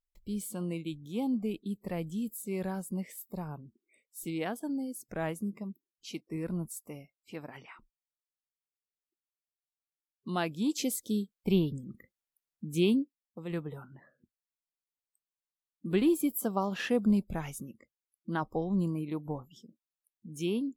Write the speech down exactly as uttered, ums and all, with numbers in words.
вписаны легенды и традиции разных стран, связанные с праздником четырнадцатого февраля. Магический тренинг. День влюбленных. Близится волшебный праздник, наполненный любовью. День